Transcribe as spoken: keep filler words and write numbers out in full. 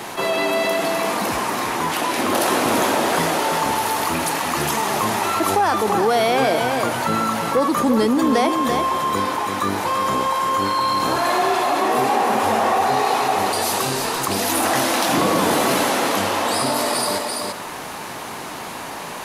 혜퍼야, 너 뭐해? 너도 돈 냈는데?